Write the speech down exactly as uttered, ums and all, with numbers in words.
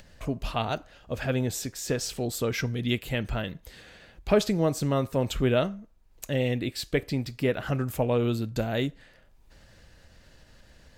part of having a successful social media campaign. Posting once a month on Twitter and expecting to get one hundred followers a day